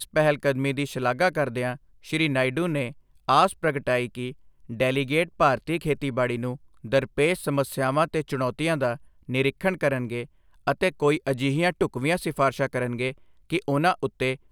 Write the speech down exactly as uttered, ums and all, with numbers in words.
ਪਹਿਲਕਦਮੀ ਦੀ ਸ਼ਲਾਘਾ ਕਰਦਿਆਂ ਸ਼੍ਰੀ ਨਾਇਡੂ ਨੇ ਆਸ ਪ੍ਰਗਟਾਈ ਕਿ ਡੈਲੀਗੇਟ ਭਾਰਤੀ ਖੇਤੀਬਾੜੀ ਨੂੰ ਦਰਪੇਸ਼ ਸਮੱਸਿਆਵਾਂ ਤੇ ਚੁਣੌਤੀਆਂ ਦਾ ਨਿਰੀਖਣ ਕਰਨਗੇ ਅਤੇ ਕੋਈ ਅਜਿਹੀਆਂ ਢੁਕਵੀਂਆਂ ਸਿਫ਼ਾਰਸ਼ਾਂ ਕਰਨਗੇ ਕਿ ਉਨ੍ਹਾਂ ਉੱਤੇ